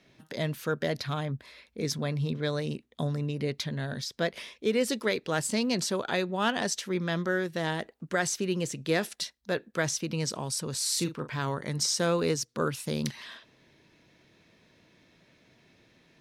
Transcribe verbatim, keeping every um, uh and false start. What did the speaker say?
And for bedtime is when he really only needed to nurse. But it is a great blessing. And so I want us to remember that breastfeeding is a gift, but breastfeeding is also a superpower, and so is birthing.